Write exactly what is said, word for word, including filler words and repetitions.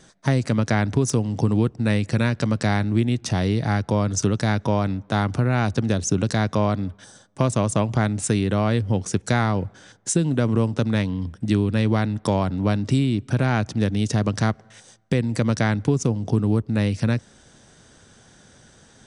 ให้กรรมการผู้ทรงคุณวุฒิในคณะกรรมการวินิจฉัยอากรศุลกากรตามพระราชบัญญัติศุลกากรพ.ศ. สองพันสี่ร้อยหกสิบเก้าซึ่งดำรงตำแหน่งอยู่ในวันก่อนวันที่พระราชบัญญัตินี้ใช้บังคับเป็นกรรมการผู้ทรงคุณวุฒิในคณะ